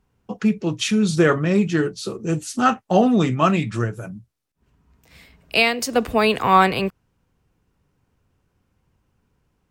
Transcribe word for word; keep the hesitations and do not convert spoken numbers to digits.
people choose their major. So it's not only money driven. And to the point on